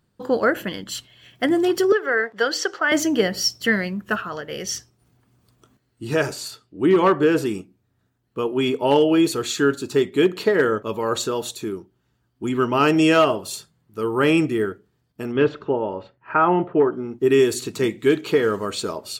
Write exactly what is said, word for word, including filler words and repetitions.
local orphanage, and then they deliver those supplies and gifts during the holidays. Yes, we are busy, but we always are sure to take good care of ourselves too. We remind the elves, the reindeer, and Miss Claus how important it is to take good care of ourselves.